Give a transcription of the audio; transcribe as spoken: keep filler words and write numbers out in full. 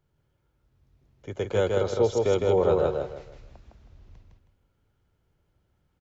Ты такая красовская города.